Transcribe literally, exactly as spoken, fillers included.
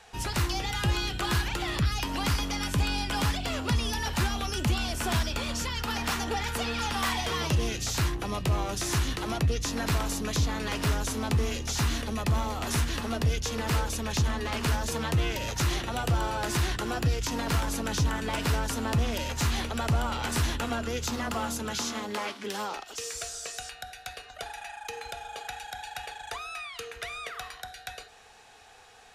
I'm a boss, I'm a bitch and a boss, I'ma shine like glass, I'm a bitch. I'm a boss, I'm a bitch and a boss, I'ma shine like glass, I'm a bitch. I'm a boss, I'm a bitch and a boss, I'ma shine like glass, I'm a bitch. I'm a boss, I'm a bitch and a boss, I'ma shine like glass.